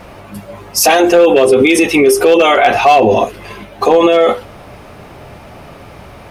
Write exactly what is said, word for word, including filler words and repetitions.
Santo was a visiting scholar at Harvard. Cornell